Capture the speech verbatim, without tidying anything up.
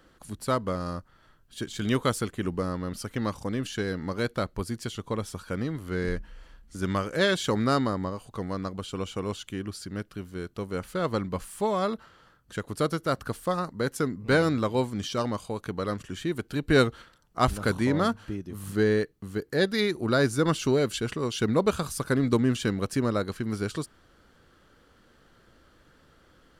קבוצה ב... ש... של ניוקאסל, כאילו, במשחקים האחרונים, שמראה את הפוזיציה של כל השחקנים, וזה מראה שאומנם המערך הוא כמובן ארבע שלוש שלוש, כאילו סימטרי וטוב ויפה, אבל בפועל, כשהקבוצה את ההתקפה, בעצם ברן לרוב נשאר מאחור כבלם שלישי, וטריפייר אף נכון, קדימה, ו- ואדי, אולי זה מה שהוא אוהב, שיש לו, שהם לא בהכרח שחקנים דומים שהם רצים על האגפים וזה, יש לו...